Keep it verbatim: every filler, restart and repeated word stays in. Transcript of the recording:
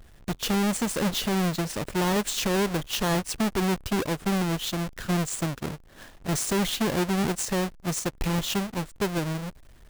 The chances and changes of life show the child's mobility of emotion constantly, associating itself with the passion of the woman,